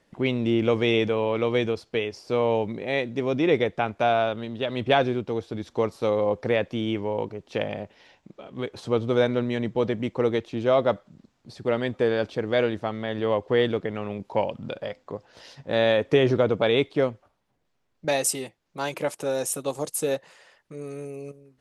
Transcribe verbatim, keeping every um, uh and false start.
quindi lo vedo, lo vedo spesso. E devo dire che tanta, mi, pi- mi piace tutto questo discorso creativo che c'è, soprattutto vedendo il mio nipote piccolo che ci gioca, sicuramente al cervello gli fa meglio a quello che non un C O D, ecco. Eh, te hai giocato parecchio? Beh, sì, Minecraft è stato forse mh,